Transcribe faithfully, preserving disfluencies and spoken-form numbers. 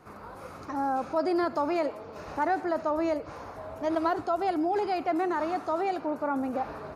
புதினா துவையல், கருவேப்பிலை துவையல், இந்த மாதிரி துவையல் மூலிகை ஐட்டமே நிறைய துவையல் கொடுக்குறோம் இங்கே.